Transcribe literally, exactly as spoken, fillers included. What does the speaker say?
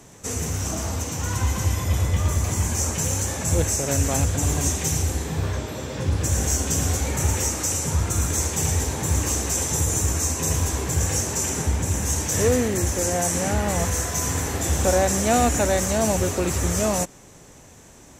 Wih, keren banget teman-teman. Wih, kerennya, kerennya, kerennya mobil polisinya.